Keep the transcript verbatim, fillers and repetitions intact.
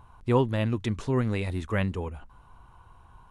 The old man looked imploringly at his granddaughter.